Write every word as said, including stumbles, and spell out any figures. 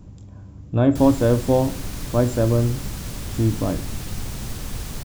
nine four seven four five seven three five